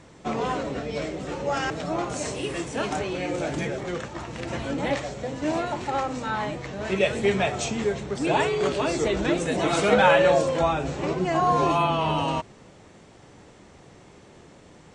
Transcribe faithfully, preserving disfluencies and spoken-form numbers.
Et le film à Chi, là, je sais pas si c'est. Oui, c'est le même. C'est le film à long poil.